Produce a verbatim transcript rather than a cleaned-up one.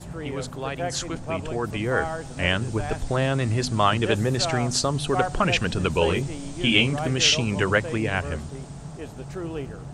He was gliding swiftly toward the earth, and, with the plan in his mind of administering some sort of punishment to the bully, he aimed the machine directly at him.